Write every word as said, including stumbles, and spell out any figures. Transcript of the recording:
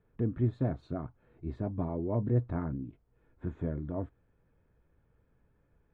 en prinsessa, Isabeau av Bretagne, förföljd av